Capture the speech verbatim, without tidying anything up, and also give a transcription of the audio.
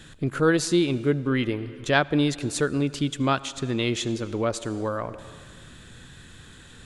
In courtesy and good breeding, the Japanese can certainly teach much to the nations of the Western world.